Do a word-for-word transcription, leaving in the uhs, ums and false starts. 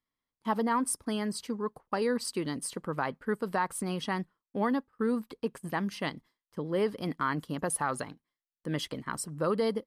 have announced plans to require students to provide proof of vaccination or an approved exemption to live in on-campus housing. The Michigan House voted